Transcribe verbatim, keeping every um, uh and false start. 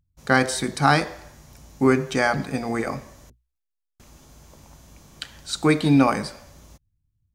Guides too tight, wood jammed in wheel. Squeaking noise.